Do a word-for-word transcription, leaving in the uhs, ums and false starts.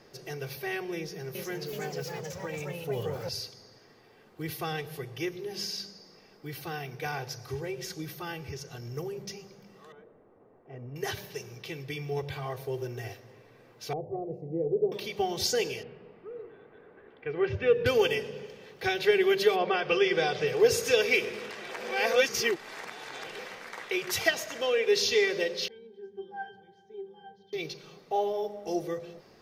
and the families and the friends around us are praying for us. We find forgiveness. We find God's grace. We find his anointing. And nothing can be more powerful than that. So I promise you, yeah, we're going to keep on singing. Because we're still doing it, contrary to what y'all might believe out there. We're still here. Right? With you. A testimony to share that changes the lives. We've seen lives change all over